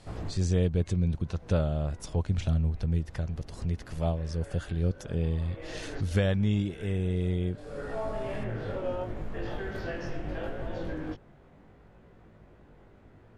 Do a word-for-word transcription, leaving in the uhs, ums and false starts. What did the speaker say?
שזה בעצם נקודת הצחוקים שלנו תמיד כאן בתוכנית כבר, זה הופך להיות, ואני...